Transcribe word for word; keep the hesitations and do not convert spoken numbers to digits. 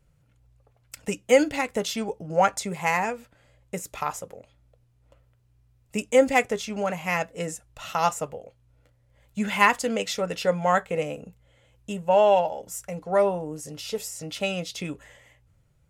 The impact that you want to have is possible. The impact that you want to have is possible. You have to make sure that your marketing evolves and grows and shifts and changes to